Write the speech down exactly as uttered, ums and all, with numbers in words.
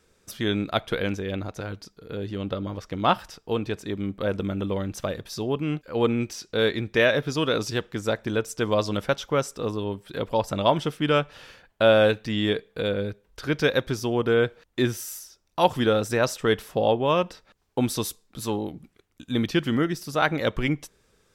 vielen aktuellen Serien hat er halt äh, hier und da mal was gemacht und jetzt eben bei The Mandalorian zwei Episoden und äh, in der Episode, also ich habe gesagt, die letzte war so eine Fetch-Quest, also er braucht sein Raumschiff wieder. Äh, die äh, dritte Episode ist auch wieder sehr straightforward, um so, so limitiert wie möglich zu sagen. Er bringt